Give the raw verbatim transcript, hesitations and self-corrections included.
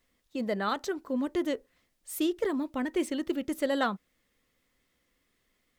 இந்த நாற்றம் குமட்டுது. சீக்கிரமா பணத்தை செலுத்திவிட்டு செல்லலாம்.